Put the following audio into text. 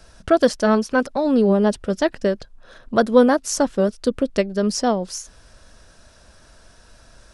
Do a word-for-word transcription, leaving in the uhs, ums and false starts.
Protestants not only were not protected, but were not suffered to protect themselves.